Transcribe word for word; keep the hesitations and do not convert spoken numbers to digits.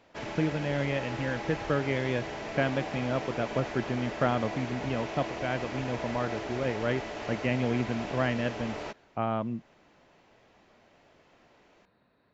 Cleveland area and here in Pittsburgh area, kind of mixing up with that West Virginia crowd of even, you know, a couple guys that we know from R W A, right? Like Daniel Eads and Ryan Edmonds. Um,